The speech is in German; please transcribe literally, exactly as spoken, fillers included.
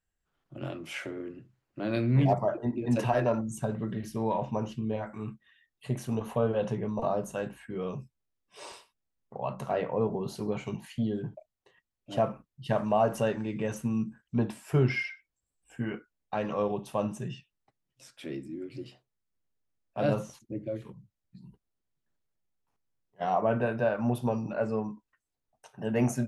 Und dann schön. Und dann Ja, genießt aber in, die in Zeit. Thailand ist es halt wirklich so, auf manchen Märkten kriegst du eine vollwertige Mahlzeit für, boah, drei Euro ist sogar schon viel. Ich Ja, habe ich hab Mahlzeiten gegessen mit Fisch für ein Euro zwanzig. das ist crazy, wirklich. Ja, Das das ist lecker. ist schon. Ja, aber da, da muss man, also, da denkst du